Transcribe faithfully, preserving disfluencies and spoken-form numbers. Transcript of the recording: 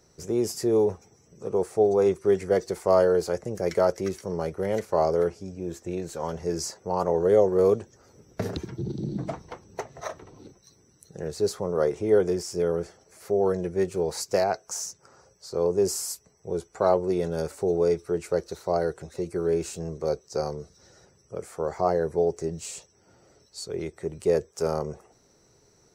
These two little full wave bridge rectifiers, I think I got these from my grandfather. He used these on his model railroad. There's this one right here. These are four individual stacks. So this was probably in a full wave bridge rectifier configuration, but um, but for a higher voltage. So you could get um,